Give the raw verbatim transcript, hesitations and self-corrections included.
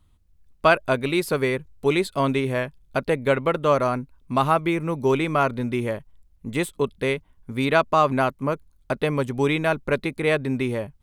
ਪਰ ਅਗਲੀ ਸਵੇਰ ਪੁਲਿਸ ਆਉਂਦੀ ਹੈ ਅਤੇ ਗੜਬੜ ਦੌਰਾਨ ਮਹਾਬੀਰ ਨੂੰ ਗੋਲੀ ਮਾਰ ਦਿੰਦੀ ਹੈ, ਜਿਸ ਉੱਤੇ ਵੀਰਾ ਭਾਵਨਾਤਮਕ ਅਤੇ ਮਜਬੂਰੀ ਨਾਲ ਪ੍ਰਤੀਕ੍ਰਿਆ ਦਿੰਦੀ ਹੈ।